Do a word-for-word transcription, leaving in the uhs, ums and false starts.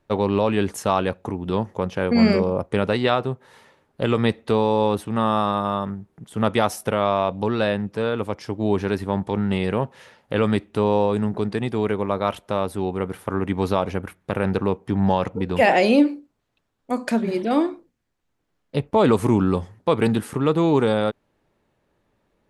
con l'olio e il sale a crudo, quan- cioè Mm, quando appena tagliato, e lo metto su una, su una piastra bollente, lo faccio cuocere, si fa un po' nero, e lo metto in un contenitore con la carta sopra per farlo riposare, cioè per, per renderlo più ok, morbido. ho capito. E poi lo frullo. Poi prendo il frullatore,